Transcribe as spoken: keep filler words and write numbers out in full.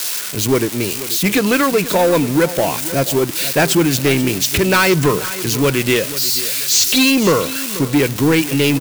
is what it means. You can literally call him ripoff. That's what that's what his name means. Conniver is what it is. Schemer would be a great name